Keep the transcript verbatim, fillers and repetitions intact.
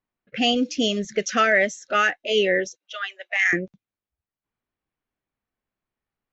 Pain Teens guitarist Scott Ayers joined the band.